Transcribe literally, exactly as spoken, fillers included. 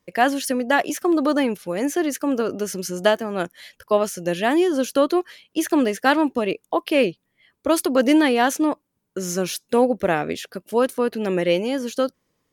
Казваш се ми, да, искам да бъда инфлуенсър, искам да, да съм създател на такова съдържание, защото искам да изкарвам пари. Окей, просто бъди наясно защо го правиш, какво е твоето намерение, защото